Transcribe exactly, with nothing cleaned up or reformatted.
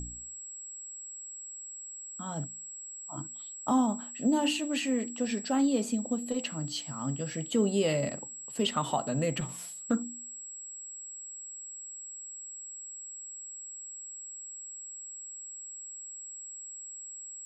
啊啊哦，那是不是就是专业性会非常强，就是就业非常好的那种？